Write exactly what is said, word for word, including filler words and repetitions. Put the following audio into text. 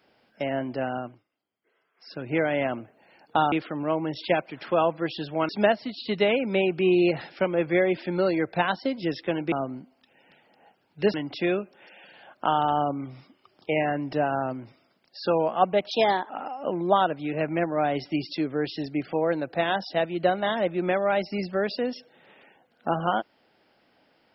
And uh, so here I am. Uh, from Romans chapter twelve, verses one. This message today may be from a very familiar passage. It's going to be um, this one too. Um, and um, so I'll bet you a lot of you have memorized these two verses before in the past. Have you done that? Have you memorized these verses? Uh-huh.